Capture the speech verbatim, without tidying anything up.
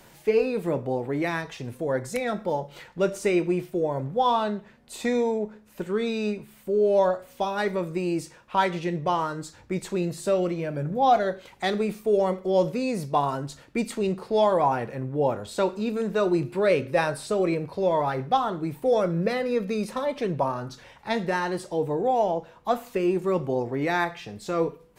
favorable reaction. For example, let's say we form one, two, three, four, five of these hydrogen bonds between sodium and water, and we form all these bonds between chloride and water. So even though we break that sodium chloride bond, we form many of these hydrogen bonds, and that is overall a favorable reaction. So